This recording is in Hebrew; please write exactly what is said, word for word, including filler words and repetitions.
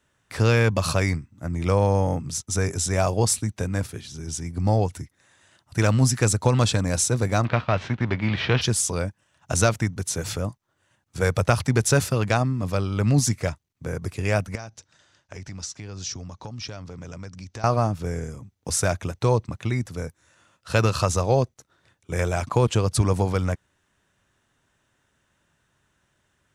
יקרה בחיים. אני לא... זה, זה יהרוס לי את הנפש, זה, זה יגמור אותי. אמרתי לה, מוזיקה זה כל מה שאני אעשה, וגם ככה עשיתי בגיל שש עשרה, עזבתי את בית ספר, ופתחתי בית ספר גם, אבל למוזיקה, בקריית גת. הייתי מזכיר איזשהו מקום שם, ומלמד גיטרה, ועושה הקלטות, מקליט, וחדר חזרות, ללהקות שרצו לבוא ולנגן.